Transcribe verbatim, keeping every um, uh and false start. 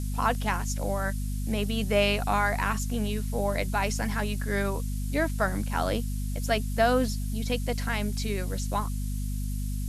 podcast, or maybe they are asking you for advice on how you grew your firm, Kelly. It's like those, you take the time to respond.